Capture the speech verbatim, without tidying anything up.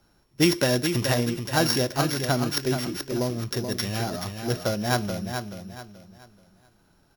These beds contain as yet undetermined species belonging to the genera Lithonaemon,